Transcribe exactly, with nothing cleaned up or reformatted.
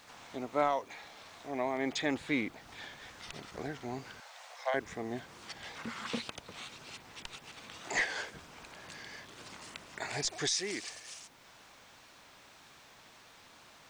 in about, I don't know, I'm in ten feet. Oh, there's one. Hide from you. Let's proceed.